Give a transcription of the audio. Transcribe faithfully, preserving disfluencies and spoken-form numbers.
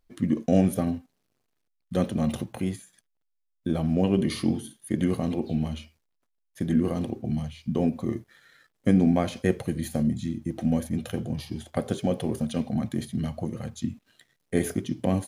plus de onze ans dans ton entreprise, la moindre des choses, c'est de lui rendre hommage. C'est de lui rendre hommage. Donc, euh, un hommage est prévu samedi et pour moi, c'est une très bonne chose. Partage-moi ton ressenti en commentaire sur Marco Verratti. Est-ce que tu penses